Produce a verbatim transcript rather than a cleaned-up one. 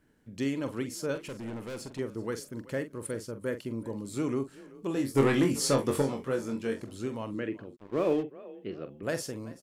Dean of Research at the University of the Western Cape, Professor Bheki Mngomezulu, believes the release of the former President Jacob Zuma on medical parole is a blessing